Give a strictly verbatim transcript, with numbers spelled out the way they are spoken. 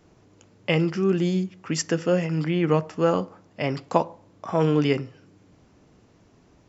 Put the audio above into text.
Andrew Lee Christopher Henry Rothwell and Kok Heng Leun